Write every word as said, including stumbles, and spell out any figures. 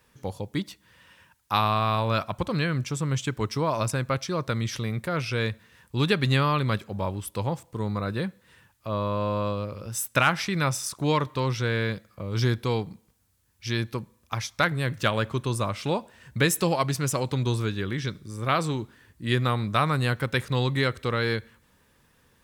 pochopiť. Ale, a potom neviem, čo som ešte počul, ale sa mi páčila tá myšlienka, že ľudia by nemali mať obavu z toho v prvom rade. Uh, straší nás skôr to, že, že, je to, že je to až tak nejak ďaleko to zašlo, bez toho, aby sme sa o tom dozvedeli, že zrazu je nám daná nejaká technológia, ktorá je